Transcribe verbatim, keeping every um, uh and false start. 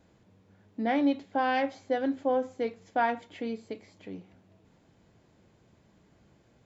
nine eight five seven four six five three six three